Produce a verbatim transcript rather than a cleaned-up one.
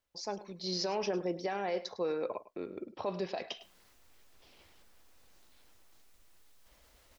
cinq ou dix ans, j'aimerais bien être euh, euh, prof de fac.